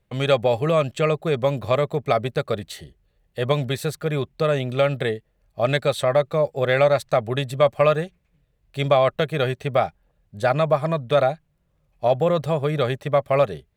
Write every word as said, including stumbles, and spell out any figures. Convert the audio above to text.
ଜମିର ବହୁଳ ଅଞ୍ଚଳକୁ ଏବଂ ଘରକୁ ପ୍ଲାବିତ କରିଛି, ଏବଂ ବିଶେଷ କରି ଉତ୍ତର ଇଂଲଣ୍ଡରେ ଅନେକ ସଡ଼କ ଓ ରେଳ ରାସ୍ତା ବୁଡ଼ିଯିବା ଫଳରେ କିମ୍ବା ଅଟକି ରହିଥିବା ଯାନବାହନ ଦ୍ୱାରା ଅବରୋଧ ହୋଇ ରହିଥିବା ଫଳରେ ।